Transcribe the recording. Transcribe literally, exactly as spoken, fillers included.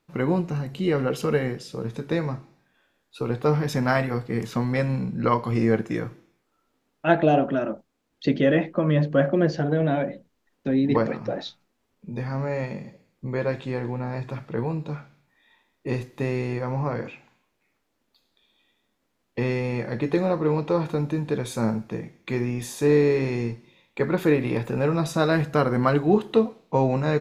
preguntas aquí, hablar sobre, sobre este tema, sobre estos escenarios que son bien locos y divertidos. Ah, claro, claro. Si quieres, comien- puedes comenzar de una vez. Estoy dispuesto Bueno, a eso. déjame ver aquí alguna de estas preguntas. Este, vamos a ver. Eh, aquí tengo una pregunta bastante interesante que dice, ¿qué preferirías? ¿Tener una sala de estar de mal gusto o una de